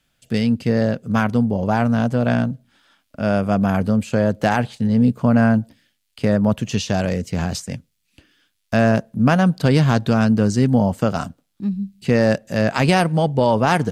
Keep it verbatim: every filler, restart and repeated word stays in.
به اینکه مردم باور ندارن و مردم شاید درک نمی کنن که ما تو چه شرایطی هستیم. منم تا یه حد و اندازه موافقم که اگر ما باور